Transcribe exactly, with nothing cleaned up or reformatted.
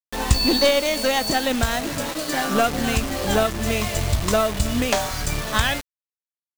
You ladies, we are telling man, love me, love me, love me. I'm